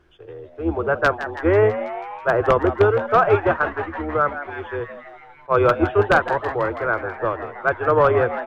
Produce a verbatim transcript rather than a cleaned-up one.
توی این مدت هم بوده و ادامه داره تا عید همدلی که اون هم میشه پایانیشون در ماه مبارک رمضانه. و جناب آقای